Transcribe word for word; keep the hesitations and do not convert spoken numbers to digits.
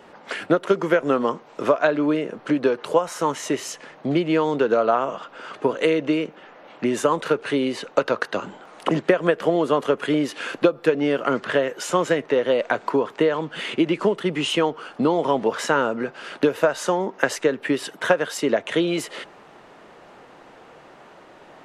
Notre gouvernement va allouer plus de trois cent six millions de dollars pour aider les entreprises autochtones. Ils permettront aux entreprises d'obtenir un prêt sans intérêt à court terme et des contributions non remboursables de façon à ce qu'elles puissent traverser la crise